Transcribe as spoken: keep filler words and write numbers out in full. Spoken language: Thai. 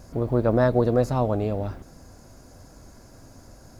กูไปคุยกับแม่กูจะไม่เศร้ากว่านี้เหรอวะ